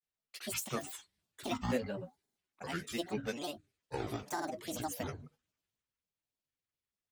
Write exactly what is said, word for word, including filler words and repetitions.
Christophe Clapper a été condamné à vingt ans de prison ferme.